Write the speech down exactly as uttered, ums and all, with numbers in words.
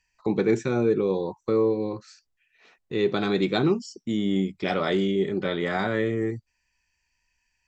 competencia de los Juegos eh, Panamericanos y claro, ahí en realidad es